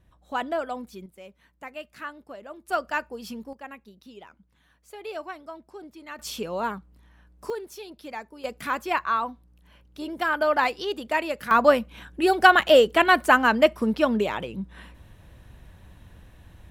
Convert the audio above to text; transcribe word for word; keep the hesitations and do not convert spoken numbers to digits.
烦恼拢真侪，大家工课拢做甲规身躯敢若机器人，所以你会发现讲困真啊笑啊，困醒起来规个骹只后，紧甲落来一直甲你的骹尾，你拢感觉哎，敢若昨暗咧困觉掠人。